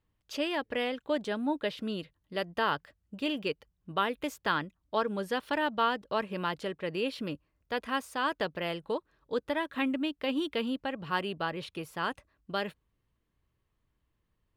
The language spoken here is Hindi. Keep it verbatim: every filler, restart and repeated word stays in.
छह अप्रैल को जम्मू कश्मीर, लद्दाख, गिलगित, बाल्टिस्तान और मुज़फ़्फ़राबाद और हिमाचल प्रदेश में तथा सात अप्रैल को उत्तराखंड में कहीं कहीं पर भारी बारिश के साथ बर्फ़